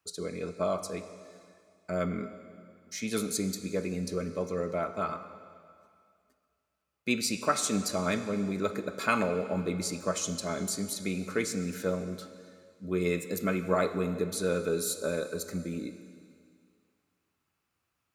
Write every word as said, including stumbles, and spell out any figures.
to any other party. Um, she doesn't seem to be getting into any bother about that. B B C Question Time, when we look at the panel on B B C Question Time, seems to be increasingly filled with as many right-winged observers uh, as can be